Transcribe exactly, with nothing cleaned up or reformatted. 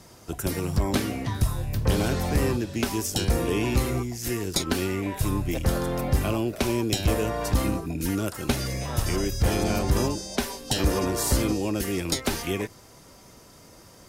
I come to the home, and I plan to be just as lazy as a man can be. I don't plan to get up to do nothing. Everything I want, I'm gonna send one of them to get it.